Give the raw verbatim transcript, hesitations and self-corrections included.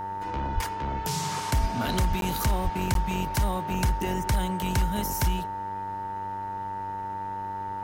منو بی خوابی و بی تابی و دلتنگی و حسی